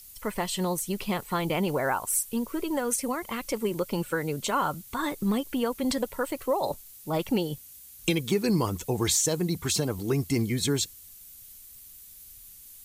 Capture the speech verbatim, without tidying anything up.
Professionals you can't find anywhere else, including those who aren't actively looking for a new job, but might be open to the perfect role, like me. In a given month, over seventy percent of LinkedIn users